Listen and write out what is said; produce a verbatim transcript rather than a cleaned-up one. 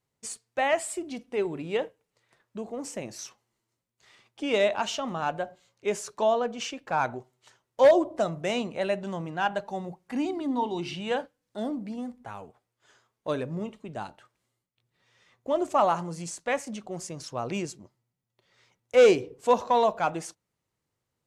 espécie de teoria do consenso, que é a chamada Escola de Chicago, ou também ela é denominada como criminologia ambiental. Olha, muito cuidado. Quando falarmos de espécie de consensualismo e for colocado